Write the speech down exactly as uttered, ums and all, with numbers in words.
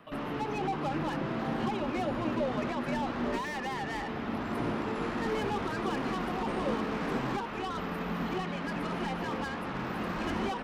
那你有没有管管他有没有问过我要不要？来来来来，那你有没有管管他问过我要不要要你那个时候来上班？可是要。